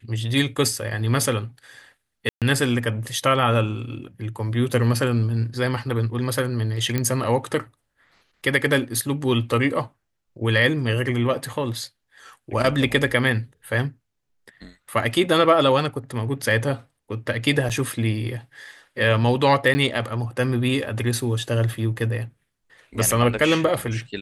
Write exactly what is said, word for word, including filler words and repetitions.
مش دي القصة يعني. مثلا الناس اللي كانت بتشتغل على ال- الكمبيوتر مثلا من زي ما احنا بنقول مثلا من عشرين سنة أو أكتر، كده كده الأسلوب والطريقة والعلم غير دلوقتي خالص، اكيد وقبل طبعا. كده كمان، فاهم؟ مم. فأكيد أنا بقى لو أنا كنت موجود ساعتها كنت أكيد هشوف لي آه، موضوع تاني أبقى مهتم بيه أدرسه وأشتغل فيه وكده يعني. بس يعني ما أنا بتكلم عندكش بقى في ال... مشكلة